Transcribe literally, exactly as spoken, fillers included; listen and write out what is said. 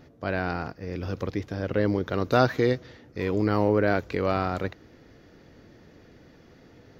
para eh, los deportistas de remo y canotaje, eh, una obra que va a